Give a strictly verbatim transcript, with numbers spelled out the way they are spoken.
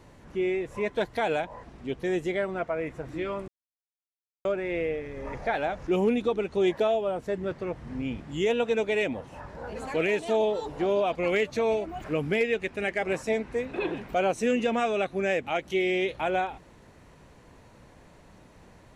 que si esto escala y ustedes llegan a una paralización de escala, los únicos perjudicados van a ser nuestros niños. Y es lo que no queremos. Por eso yo aprovecho los medios que están acá presentes para hacer un llamado a la CONADEP a que a la